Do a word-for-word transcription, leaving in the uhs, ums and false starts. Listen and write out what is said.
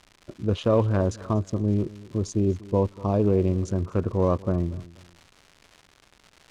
The show has constantly received both high ratings and critical acclaim.